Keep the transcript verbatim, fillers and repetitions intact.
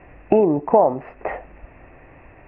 inkomst